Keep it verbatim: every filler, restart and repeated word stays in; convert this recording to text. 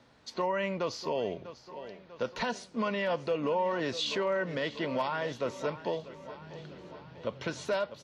storing the soul. The testimony of the Lord is sure, making wise the simple. The precepts